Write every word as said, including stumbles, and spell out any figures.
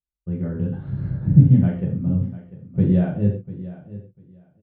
guarded. You're not getting those. But yeah, it. But yeah, it. But yeah.